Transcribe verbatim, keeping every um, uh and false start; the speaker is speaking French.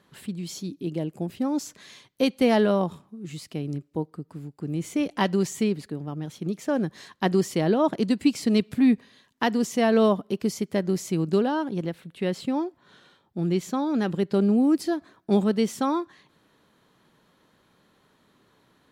fiducie égale confiance, était alors, jusqu'à une époque que vous connaissez, adossé, parce qu'on va remercier Nixon, adossé à l'or. Et depuis que ce n'est plus adossé à l'or et que c'est adossé au dollar, il y a de la fluctuation. On descend, on a Bretton Woods, on redescend.